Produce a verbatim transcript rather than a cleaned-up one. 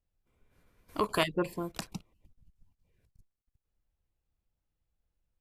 Ok, perfetto.